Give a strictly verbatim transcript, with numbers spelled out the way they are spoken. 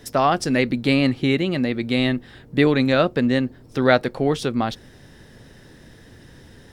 thoughts, and they began hitting, and they began building up, and then throughout the course of my